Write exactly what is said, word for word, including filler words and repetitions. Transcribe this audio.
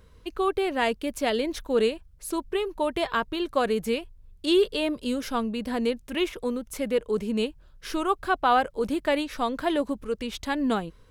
হাইকোর্টের রায়কে চ্যালেঞ্জ করে সুপ্রিম কোর্টে আপিল করে যে ইএমইউ সংবিধানের ত্রিশ অনুচ্ছেদের অধীনে সুরক্ষা পাওয়ার অধিকারী সংখ্যালঘু প্রতিষ্ঠান নয়।